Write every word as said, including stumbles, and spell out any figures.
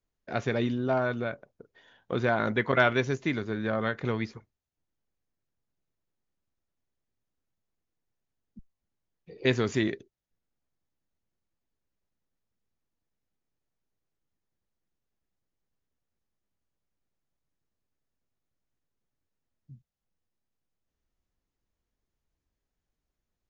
hacer ahí la, la, o sea, decorar de ese estilo, o sea, ya ahora que lo hizo. Eso sí,